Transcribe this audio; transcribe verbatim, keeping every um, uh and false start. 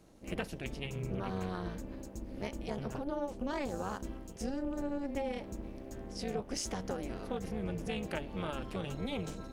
下手するといちねんぐらい、まあね、あのこの前は Zoom で収録したという。そうですね、前回、まあ、去年に